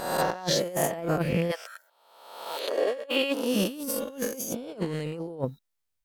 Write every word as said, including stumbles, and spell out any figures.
Его намело.